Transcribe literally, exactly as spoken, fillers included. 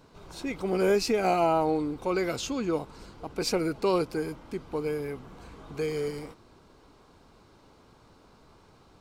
Sí, como le decía un colega suyo, a pesar de todo este tipo de, de